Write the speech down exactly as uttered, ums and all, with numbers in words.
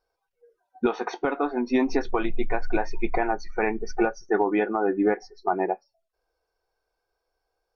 Los expertos en ciencias políticas clasifican las diferentes clases de gobierno de diversas maneras.